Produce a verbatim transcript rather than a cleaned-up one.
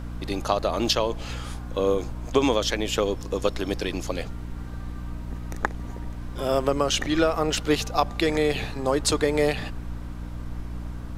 ich den Kader anschaue, äh, würden wir wahrscheinlich schon ein Wörtchen mitreden vorne. Äh, wenn man Spieler anspricht, Abgänge, Neuzugänge,